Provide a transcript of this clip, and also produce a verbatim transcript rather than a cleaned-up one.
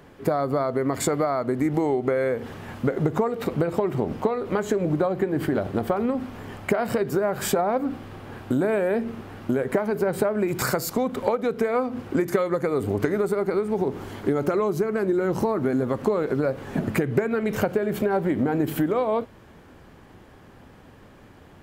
תאווה, במחשבה, בדיבור, ב, ב, בכל, בכל תחום. כל מה שמוגדר כנפילה. נפלנו? קח את זה עכשיו ל... קח את זה עכשיו להתחזקות עוד יותר להתקרב לקדוש ברוך הוא. תגיד עושה לקדוש ברוך הוא, אם אתה לא עוזר לי אני לא יכול, ולבקור, כבן המתחטא לפני אביו. מהנפילות